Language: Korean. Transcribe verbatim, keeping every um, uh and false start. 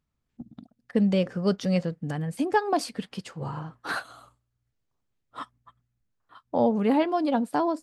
근데 그것 중에서 나는 생강 맛이 그렇게 좋아. 어, 우리 할머니랑 싸웠어.